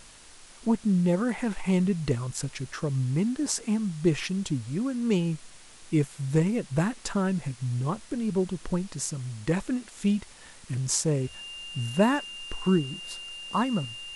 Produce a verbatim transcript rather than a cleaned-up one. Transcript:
would never have handed down such a tremendous ambition to you and me if they at that time had not been able to point to some definite feat and say, that proves I'm a